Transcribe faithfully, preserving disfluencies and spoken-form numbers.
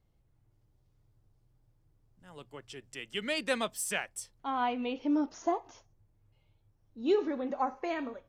Now look what you did. You made them upset. I made him upset? You ruined our family.